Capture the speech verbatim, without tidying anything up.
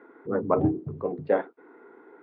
Lại bắn con cha